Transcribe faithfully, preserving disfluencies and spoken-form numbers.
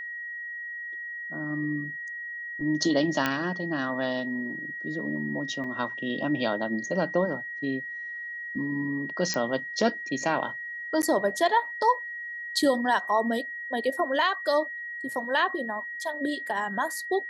Ờm, chị đánh giá thế nào về ví dụ như môi trường học thì em hiểu là rất là tốt rồi. Thì ừm, cơ sở vật chất thì sao ạ? Cơ sở vật chất á tốt, trường là có mấy mấy cái phòng lab cơ, thì phòng lab thì nó cũng trang bị cả MacBook